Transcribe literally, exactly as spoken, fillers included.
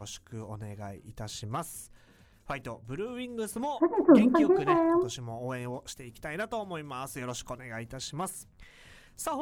ろしくお願いいたします。ファイトブルーウィングスも元気よくね今年も応援をしていきたいなと思います。よろしくお願いいたします。さあ